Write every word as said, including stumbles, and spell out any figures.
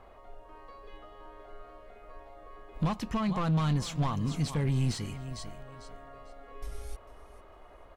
Multiplying by minus one is very easy.